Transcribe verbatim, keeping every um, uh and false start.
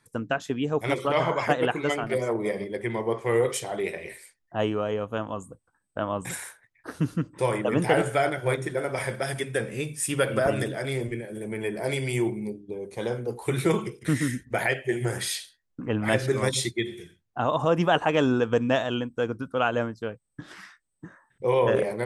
تستمتعش بيها وفي انا نفس الوقت بصراحه هتحرق بحب اكل الاحداث على مانجا نفسك. قوي يعني، لكن ما بتفرجش عليها يعني. ايوه ايوه فاهم قصدك، فاهم قصدك. طيب طب انت انت عارف ليك بقى انا هوايتي اللي انا بحبها جدا ايه؟ سيبك ايه بقى من هي؟ الانمي، من من الانمي ومن الكلام ده كله. بحب المشي. بحب المشي برضه. المشي جدا. اهو هو دي بقى الحاجه البناءه اللي انت كنت بتقول عليها من شويه. اه آه، يعني